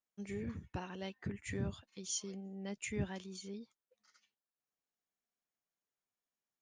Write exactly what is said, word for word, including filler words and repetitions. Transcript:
Répandu par la culture, il s'est naturalisé.